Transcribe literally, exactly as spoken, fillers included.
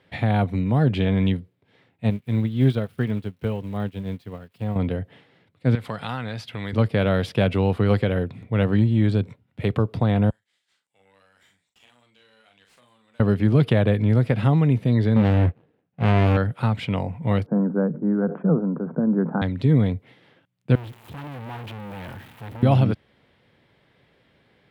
have margin, and you and, and we use our freedom to build margin into our calendar. Because if we're honest, when we look at our schedule, if we look at our, whatever you use, a paper planner or calendar on your phone, whatever, if you look at it and you look at how many things in there are optional or things that you have chosen to spend your time doing, there's plenty of margin there. We all have a